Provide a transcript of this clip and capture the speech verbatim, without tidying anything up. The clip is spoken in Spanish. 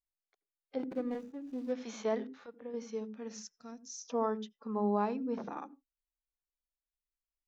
El primer sencillo oficial fue producido por Scott Storch como Why We Thought.